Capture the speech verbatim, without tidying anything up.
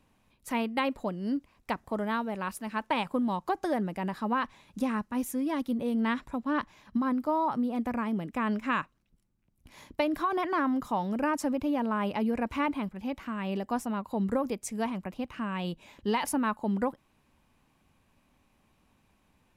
ใช้ได้ผลกับโคโรนาไวรัสนะคะแต่คุณหมอก็เตือนเหมือนกันนะคะว่าอย่าไปซื้อยากินเองนะเพราะว่ามันก็มีอันตรายเหมือนกันค่ะเป็นข้อแนะนำของราชวิทยาลัยอายุรแพทย์แห่งประเทศไทยแล้วก็สมาคมโรคติดเชื้อแห่งประเทศไทยและสมาคมโรค